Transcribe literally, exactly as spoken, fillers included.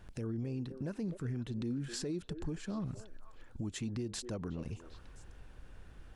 There remained nothing for him to do save to push on, which he did stubbornly.